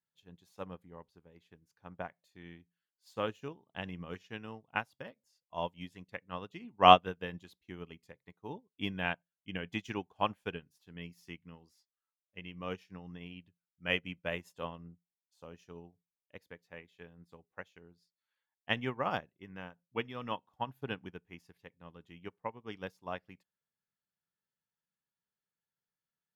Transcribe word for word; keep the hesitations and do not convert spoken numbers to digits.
and just some of your observations come back to social and emotional aspects of using technology rather than just purely technical, in that, you know, digital confidence to me signals an emotional need, maybe based on social expectations or pressures. And you're right in that when you're not confident with a piece of technology, you're probably less likely to